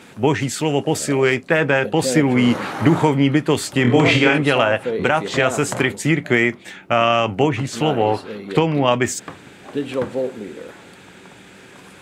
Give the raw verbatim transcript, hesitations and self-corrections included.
Boží slovo posiluje i tebe, posilují duchovní bytosti, boží andělé, bratři a sestry v církvi, Boží slovo k tomu, aby